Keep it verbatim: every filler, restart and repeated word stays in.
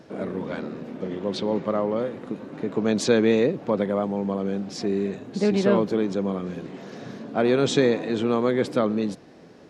Arrogant, perquè qualsevol paraula que comença bé pot acabar molt malament si, si se la utilitza malament. Ara, jo no sé, és un home que està al mig